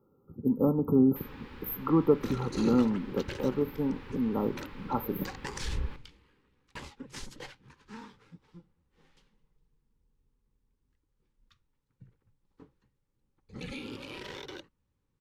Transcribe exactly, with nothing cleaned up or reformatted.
In any case, it's good that you have learned that everything in life has its